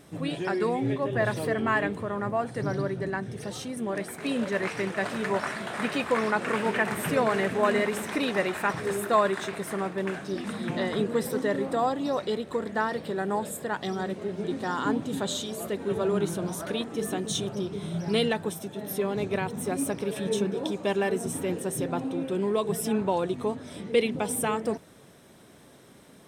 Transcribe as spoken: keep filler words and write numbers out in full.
Qui ad Ongo per affermare ancora una volta i valori dell'antifascismo, respingere il tentativo di chi con una provocazione vuole riscrivere i fatti storici che sono avvenuti eh, in questo territorio e ricordare che la nostra è una repubblica antifascista i cui valori sono scritti e sanciti nella Costituzione grazie al sacrificio di chi per la resistenza si è battuto, in un luogo simbolico per il passato.